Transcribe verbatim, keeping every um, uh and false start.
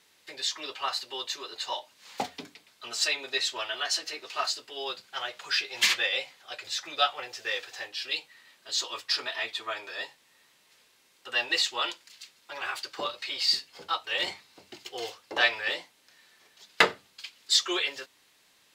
thing to screw the plasterboard to at the top. And the same with this one. Unless I take the plasterboard and I push it into there, I can screw that one into there potentially and sort of trim it out around there. But then this one, I'm going to have to put a piece up there or down there, screw it into